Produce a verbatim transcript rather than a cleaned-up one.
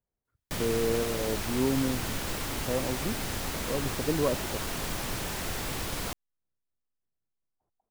في بيومه، فاهم قصدي؟ هو بيستغل وقته.